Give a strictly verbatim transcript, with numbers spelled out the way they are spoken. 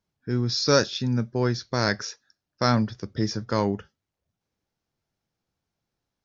who was searching the boys' bags, found the piece of gold.